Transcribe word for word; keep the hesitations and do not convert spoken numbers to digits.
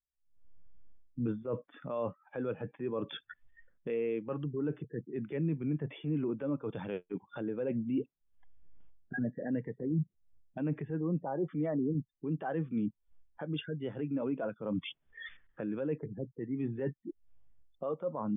بالظبط، اه حلوه الحته دي برضه. إيه برضه بيقول لك انت اتجنب ان انت تهين اللي قدامك او تحرجه، خلي بالك دي. انا ك... انا كسيد، انا كسيد وانت عارفني يعني، وانت وانت عارفني، ما بحبش حد يحرجني او يجي على كرامتي. خلي بالك الحته دي بالذات. اه طبعا.